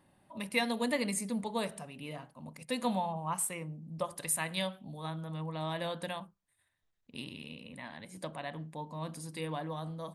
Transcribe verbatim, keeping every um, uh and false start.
Me estoy dando cuenta que necesito un poco de estabilidad, como que estoy como hace dos, tres años mudándome de un lado al otro y nada, necesito parar un poco, entonces estoy evaluando